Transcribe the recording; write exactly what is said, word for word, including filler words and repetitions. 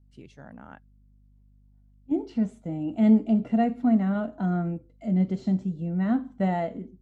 future or not. Interesting. And and could I point out, um, in addition to U M A P, that